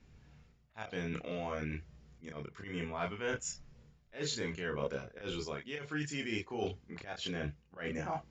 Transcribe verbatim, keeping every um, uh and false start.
happen on, you know, the premium live events, Edge didn't care about that. Edge was like, yeah, free T V, cool, I'm cashing in right now.